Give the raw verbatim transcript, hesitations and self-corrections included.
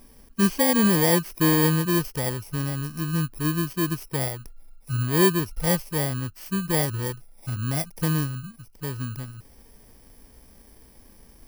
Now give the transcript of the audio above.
He sat in a large store in the establishment and had been previously described, and word was passed round that Sue Bradford had not come in at present time.